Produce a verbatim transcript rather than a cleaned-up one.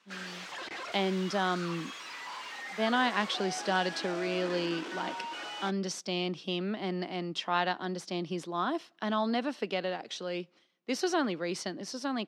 And um, then I actually started to really like understand him and, and try to understand his life. And I'll never forget it actually. This was only recent. This was only